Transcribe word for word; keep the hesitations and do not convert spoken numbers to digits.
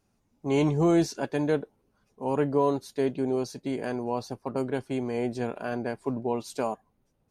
Nienhuis attended Oregon State University and was a photography major and a football star.